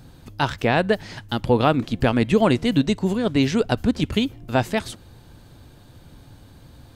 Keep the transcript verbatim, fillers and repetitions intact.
Arcade, un programme qui permet durant l'été de découvrir des jeux à petit prix, va faire son